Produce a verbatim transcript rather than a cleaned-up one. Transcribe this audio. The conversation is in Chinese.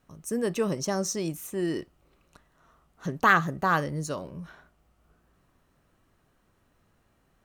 真的就很像是一次很大很大的那种